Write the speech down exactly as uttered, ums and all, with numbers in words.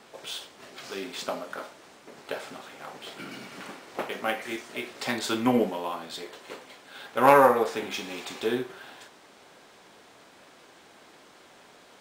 helps the stomach up. Definitely helps. It, make, it, it tends to normalise it. There are other things you need to do.